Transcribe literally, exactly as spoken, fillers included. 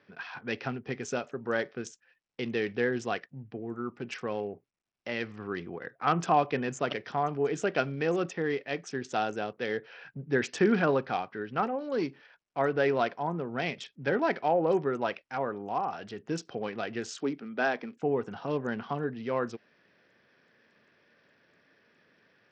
They come to pick us up for breakfast, and dude, there's like border patrol everywhere. I'm talking, it's like a convoy. It's like a military exercise out there. There's two helicopters. Not only are they like on the ranch, they're like all over like our lodge at this point, like just sweeping back and forth and hovering hundreds of yards